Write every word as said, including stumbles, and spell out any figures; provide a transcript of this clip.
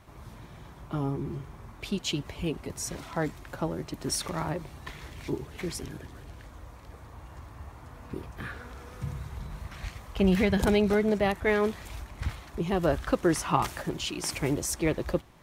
um, peachy pink. It's a hard color to describe. Ooh, here's another one. Yeah. Can you hear the hummingbird in the background? We have a Cooper's hawk, and she's trying to scare the Cooper.